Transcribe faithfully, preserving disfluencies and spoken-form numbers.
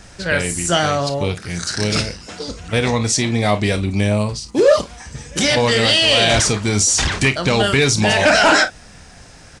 Baby, so... Facebook and Twitter. Later on this evening, I'll be at Lunel's. Give it in. A glass of this Dicto Bismol.